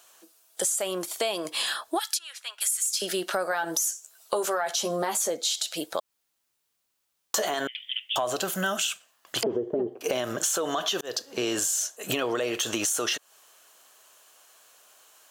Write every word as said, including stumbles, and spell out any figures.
the same thing. What do you think is this T V program's overarching message to people? To end on a positive note, because I think um, so much of it is, you know, related to these social